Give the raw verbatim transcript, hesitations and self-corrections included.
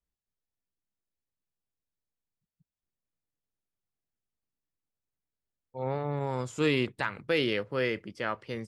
哦，所以长辈也会比较偏